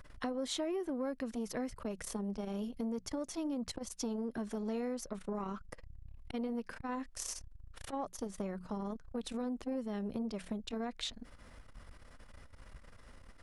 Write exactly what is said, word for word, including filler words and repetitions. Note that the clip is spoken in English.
I will show you the work of these earthquakes someday in the tilting and twisting of the layers of rock, and in the cracks, faults as they are called, which run through them in different directions.